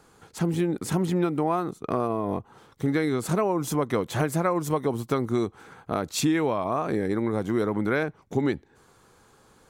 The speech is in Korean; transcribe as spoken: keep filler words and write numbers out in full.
삼십, 삼십 년 동안 어, 굉장히 살아올 수밖에 잘 살아올 수밖에 없었던 그 아, 지혜와 예, 이런 걸 가지고 여러분들의 고민